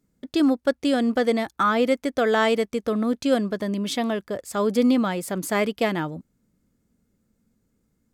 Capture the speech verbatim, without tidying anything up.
തൊണ്ണൂറ്റിമുപ്പത്തിയൊൻപതിന് ആയിരത്തിതൊള്ളായിരത്തി തൊണ്ണൂറ്റിയൊൻപത് നിമിഷങ്ങൾക്ക് സൗജന്യമായി സംസാരിക്കാനാവും.